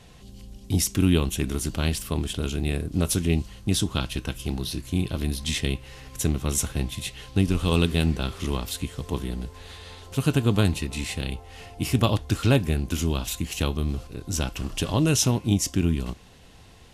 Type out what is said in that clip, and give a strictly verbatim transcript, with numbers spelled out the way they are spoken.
inspirującej, drodzy Państwo. Myślę, że nie, na co dzień nie słuchacie takiej muzyki, a więc dzisiaj chcemy Was zachęcić. No i trochę o legendach żuławskich opowiemy. Trochę tego będzie dzisiaj i chyba od tych legend żuławskich chciałbym zacząć. Czy one są inspirujące?